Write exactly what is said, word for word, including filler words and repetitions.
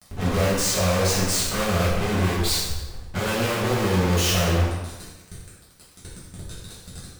Bright stars had sprung like new roofs, and I know the moon will shine.